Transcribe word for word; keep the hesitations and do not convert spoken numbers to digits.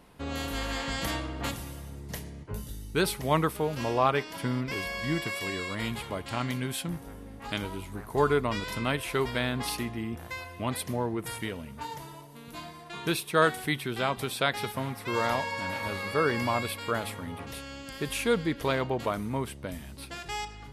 This wonderful melodic tune is beautifully arranged by Tommy Newsom, and it is recorded on the Tonight Show Band C D, Once More with Feeling. This chart features alto saxophone throughout, and it has very modest brass ranges. It should be playable by most bands.